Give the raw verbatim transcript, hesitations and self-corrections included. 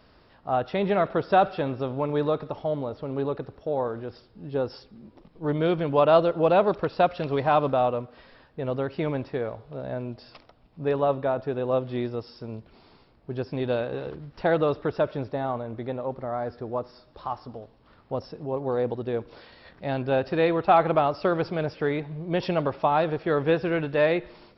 Uh, changing our perceptions of when we look at the homeless, when we look at the poor, just just removing what other, whatever perceptions we have about them. You know, they're human too, and they love God too, they love Jesus, and we just need to tear those perceptions down and begin to open our eyes to what's possible, what's what we're able to do. And uh, today we're talking about service ministry, mission number five. If you're a visitor today,